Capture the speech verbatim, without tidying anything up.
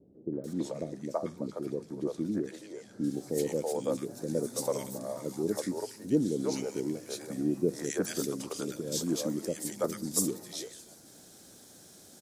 العديد أراعي مقدمة الوزارة الداخلية في مفاوضات استمرت مع الدورتي ضمن المشاريع لدفع كافة المساعدات في نطاق الاستراتيجية.